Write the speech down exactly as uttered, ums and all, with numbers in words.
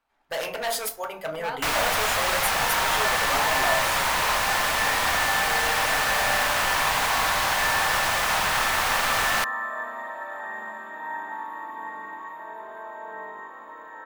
The international sporting community also showed its frustration with the government laws.